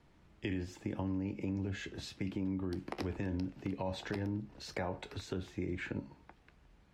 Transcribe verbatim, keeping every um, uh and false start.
It is the only English-speaking group within the Austrian Scout Association.